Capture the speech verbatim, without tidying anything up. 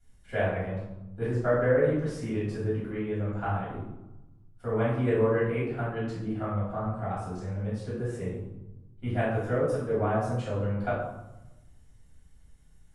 extravagant, that his barbarity proceeded to the degree of impiety. For when he had ordered eight hundred to be hung upon crosses in the midst of the city, he had the throats of their wives and children cut